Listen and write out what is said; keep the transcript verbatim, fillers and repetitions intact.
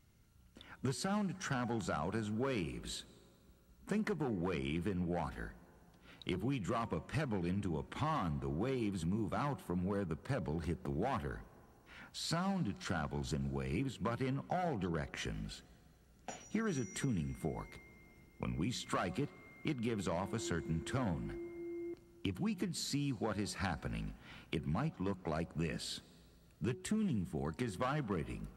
The sound travels out as waves. Think of a wave in water. If we drop a pebble into a pond, the waves move out from where the pebble hit the water. Sound travels in waves, but in all directions. Here is a tuning fork. When we strike it, it gives off a certain tone. If we could see what is happening, it might look like this. The tuning fork is vibrating.